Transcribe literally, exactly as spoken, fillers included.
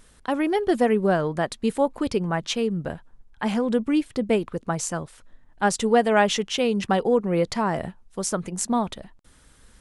I remember very well that before quitting my chamber, I held a brief debate with myself as to whether I should change my ordinary attire for something smarter.